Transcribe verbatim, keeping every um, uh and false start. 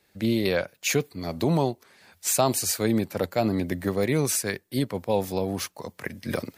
Бея что-то надумал, сам со своими тараканами договорился и попал в ловушку определенно.